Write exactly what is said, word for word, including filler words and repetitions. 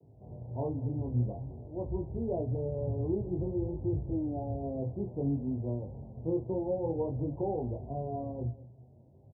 original design. What we see as a really very interesting uh, system is uh, first of all what we called uh,